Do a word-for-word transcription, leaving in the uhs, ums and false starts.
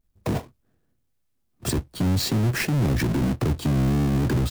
Předtím si nevšiml, že by proti ní někdo